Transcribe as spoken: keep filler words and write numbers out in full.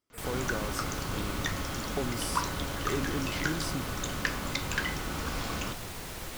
Vollgas geben. Und in, in schlimmsten